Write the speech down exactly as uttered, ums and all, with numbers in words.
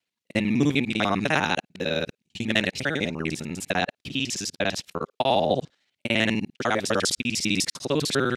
And moving beyond that, the humanitarian reasons that peace is best for all and drives our species closer